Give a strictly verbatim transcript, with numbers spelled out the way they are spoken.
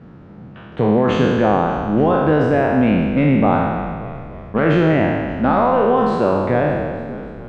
to worship God. What does that mean? Anybody? Raise your hand. Not all at once though, okay?